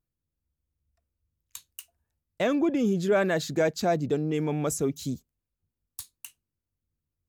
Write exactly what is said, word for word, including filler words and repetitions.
‘Yan gudun hijira na shiga Chadi don neman masauki.